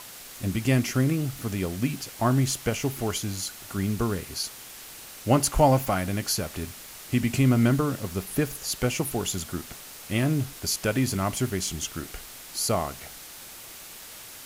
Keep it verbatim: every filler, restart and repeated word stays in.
and began training for the elite Army Special Forces Green Berets. Once qualified and accepted, he became a member of the fifth Special Forces Group and the Studies and Observations Group, S O G.